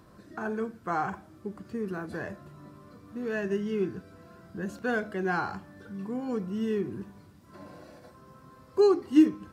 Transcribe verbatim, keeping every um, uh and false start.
Allihopa och kulturlandet. Nu är det jul med spökena. God jul! God jul!